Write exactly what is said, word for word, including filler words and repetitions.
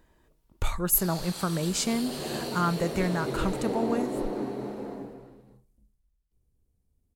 personal information um, that they're not comfortable with.